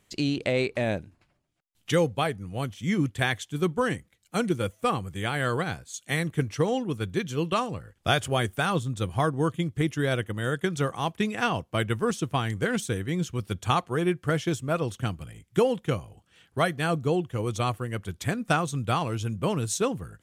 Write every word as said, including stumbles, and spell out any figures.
E A N. Joe Biden wants you taxed to the brink, under the thumb of the I R S, and controlled with a digital dollar. That's why thousands of hardworking, patriotic Americans are opting out by diversifying their savings with the top-rated precious metals company, Goldco. Right now, Goldco is offering up to ten thousand dollars in bonus silver